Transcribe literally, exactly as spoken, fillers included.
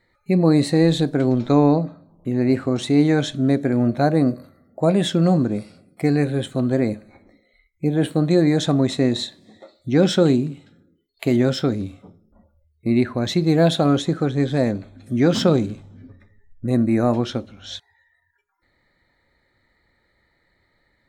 Y Moisés le preguntó y le dijo: si ellos me preguntaren ¿cuál es su nombre?, ¿qué les responderé? Y respondió Dios a Moisés: yo soy que yo soy. Y dijo: así dirás a los hijos de Israel: yo soy, me envió a vosotros.